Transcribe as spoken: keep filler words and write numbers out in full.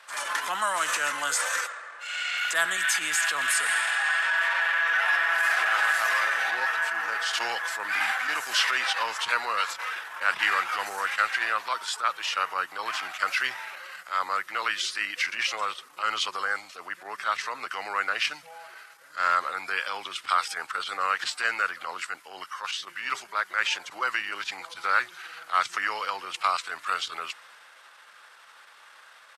Pomeroy journalist Danny T S Johnson. Let's talk from the beautiful streets of Tamworth out here on Gomeroi country. I'd like to start this show by acknowledging country. Um, I acknowledge the traditional owners of the land that we broadcast from, the Gomeroi Nation, um, and their elders past and present. And I extend that acknowledgement all across the beautiful Black Nation to whoever you're listening today, uh, for your elders past and present as